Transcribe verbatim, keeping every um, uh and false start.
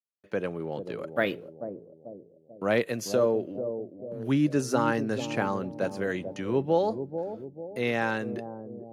it and we won't do it. Right. Right. And so we designed this challenge that's very doable, and